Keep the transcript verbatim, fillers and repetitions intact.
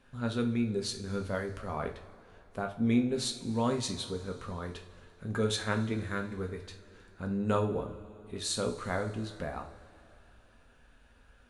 has a meanness in her very pride. That meanness rises with her pride and goes hand in hand with it, and no one is so proud as Belle.